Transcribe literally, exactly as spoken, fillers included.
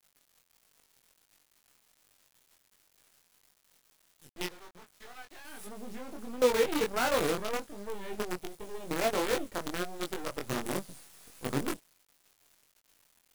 Y eso no funciona ya, eso no funciona porque no lo ve y es raro, es raro que uno vea y como que no lo ve, caminar no es la persona.